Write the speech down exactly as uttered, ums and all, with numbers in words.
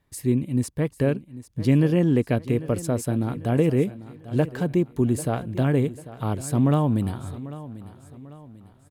ᱥᱤᱨᱤᱧ inspector general ᱞᱮᱠᱟᱛᱮ ᱯᱨᱚᱥᱟᱥᱚᱱᱟᱜ ᱫᱟᱲᱮᱨᱮ ᱞᱟᱠᱠᱷᱟᱫᱤᱯ ᱯᱩᱞᱤᱥᱟᱜ ᱫᱟᱲᱮ ᱟᱨ ᱥᱟᱢᱲᱟᱣ ᱢᱮᱱᱟᱜᱼᱟ ᱾